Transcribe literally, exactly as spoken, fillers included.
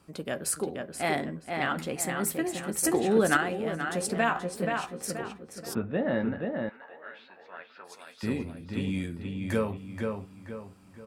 to go to school, to go to school. And, and now Jason is finished, finished with school, with and I am and just about just about with school. school. So then, then, do, do you do you go go go?